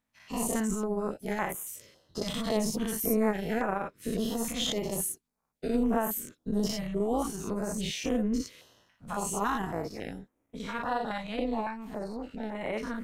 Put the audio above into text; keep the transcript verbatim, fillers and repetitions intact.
ist dann so, ja, als der Tod eines guten Sänger, ja, für mich festgestellt, dass irgendwas mit mir los ist, irgendwas nicht stimmt. Was war denn bei dir? Ich habe halt mein Leben lang versucht, meine Eltern